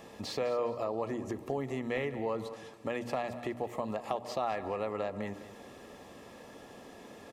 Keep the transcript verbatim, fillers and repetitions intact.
And so uh, what he, the point he made was many times people from the outside, whatever that means,